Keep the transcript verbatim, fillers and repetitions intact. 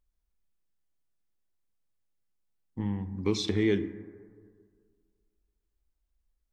مم. بص هي